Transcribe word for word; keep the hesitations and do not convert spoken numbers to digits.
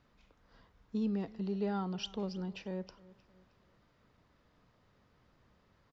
имя лилиана что означает